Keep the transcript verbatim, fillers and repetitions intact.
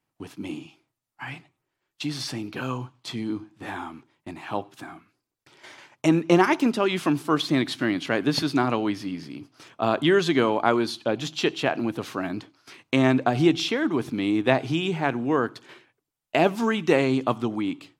with me, right? Jesus is saying, go to them and help them. And, and I can tell you from firsthand experience, right, this is not always easy. Uh, years ago, I was uh, just chit-chatting with a friend, and uh, he had shared with me that he had worked every day of the week